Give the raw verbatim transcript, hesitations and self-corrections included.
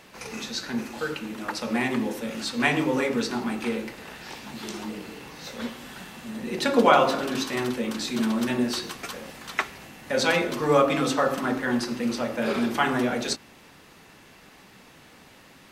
which is kind of quirky, you know, it's a manual thing. So manual labor is not my gig. So it took a while to understand things, you know, and then as, as I grew up, you know, it was hard for my parents and things like that, and then finally I just